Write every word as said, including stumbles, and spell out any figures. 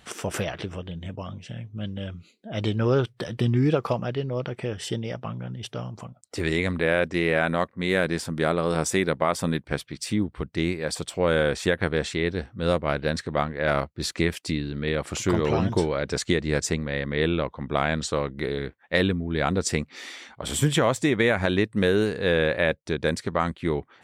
forfærdeligt for den her branche. Ikke? Men øh, er det noget, det nye, der kommer, er det noget, der kan genere bankerne i større omfang? Det ved jeg ikke, om det er. Det er nok mere af det, som vi allerede har set, og bare sådan et perspektiv på det. Altså tror jeg, at cirka hver sjette medarbejder i Danske Bank er beskæftiget med at forsøge compliance. At undgå, at der sker de her ting med A M L og compliance og øh, alle mulige andre ting. Og så synes jeg også, det er værd at have lidt med, øh, at Danske Bank jo